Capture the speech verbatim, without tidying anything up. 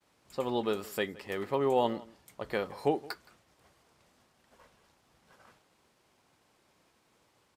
Let's have a little bit of a think here. We probably want like a hook.